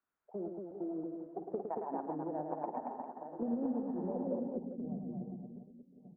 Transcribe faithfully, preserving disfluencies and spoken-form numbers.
ku kupeka na kumbira ini ni